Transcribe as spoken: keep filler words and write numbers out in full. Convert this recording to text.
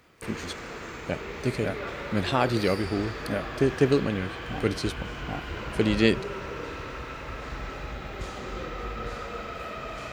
fysisk. Ja, det kan jeg. Ja. Men har de det op i hovedet? Ja. Det, det ved man jo ikke på det tidspunkt. Ja. Fordi det...